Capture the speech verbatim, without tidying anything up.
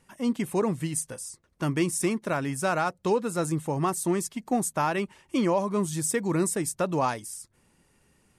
em que foram vistas. Também centralizará todas as informações que constarem em órgãos de segurança estaduais.